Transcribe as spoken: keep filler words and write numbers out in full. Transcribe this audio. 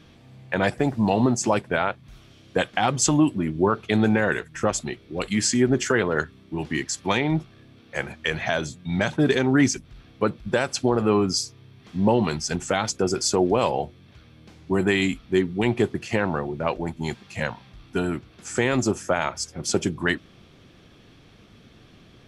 And I think moments like that, that absolutely work in the narrative. Trust me, what you see in the trailer will be explained and, and has method and reason. But that's one of those moments, and Fast does it so well, where they, they wink at the camera without winking at the camera. The fans of Fast have such a great